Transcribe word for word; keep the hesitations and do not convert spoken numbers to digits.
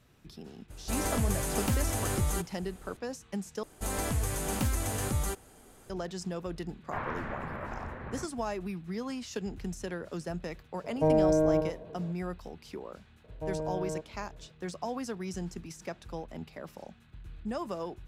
bikini. She's someone that took this for its intended purpose and still alleges Novo didn't properly warn her about. This is why we really shouldn't consider Ozempic or anything else like it a miracle cure. There's always a catch. There's always a reason to be skeptical and careful. Novo,